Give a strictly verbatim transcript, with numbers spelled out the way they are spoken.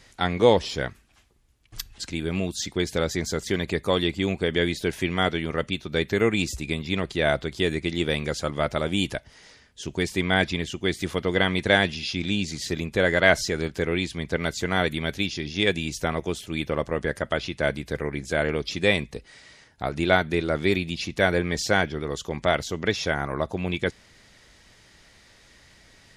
angoscia. Scrive Muzzi, questa è la sensazione che accoglie chiunque abbia visto il filmato di un rapito dai terroristi che inginocchiato chiede che gli venga salvata la vita. Su queste immagini e su questi fotogrammi tragici l'ISIS e l'intera galassia del terrorismo internazionale di matrice jihadista hanno costruito la propria capacità di terrorizzare l'Occidente. Al di là della veridicità del messaggio dello scomparso bresciano, la comunicazione